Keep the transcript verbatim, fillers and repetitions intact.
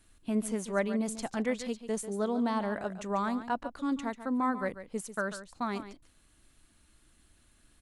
hence his readiness to undertake this little matter of drawing up a contract for Margaret, his first client.